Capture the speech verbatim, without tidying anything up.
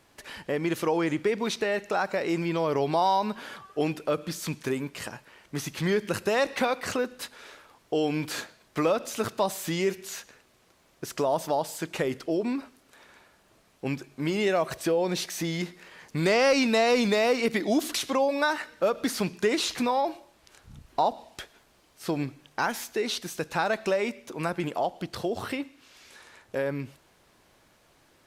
Äh, meine Frau, ihre Bibel ist dort gelegen, irgendwie noch ein Roman und etwas zum Trinken. Wir sind gemütlich dort gehöckelt und plötzlich passiert, ein Glas Wasser geht um. Und meine Reaktion war, nein, nein, nein, ich bin aufgesprungen, etwas vom Tisch genommen, ab zum Esstisch, das dort hergelegt und dann bin ich ab in die Küche. Ähm,